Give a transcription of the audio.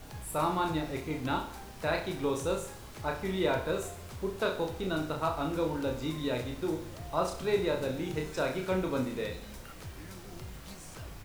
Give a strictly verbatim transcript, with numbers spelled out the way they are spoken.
ಸಾಮಾನ್ಯ ಎಕಿಡ್ನಾ, Tachyglossus, aculeatus ಪುಟ್ಟ ಕೊಕ್ಕಿನಂತಹ ಅಂಗವುಳ್ಳ ಜೀವಿಯಾಗಿದ್ದು ಆಸ್ಟ್ರೇಲಿಯಾದಲ್ಲಿ ಹೆಚ್ಚಾಗಿ ಕಂಡುಬಂದಿದೆ.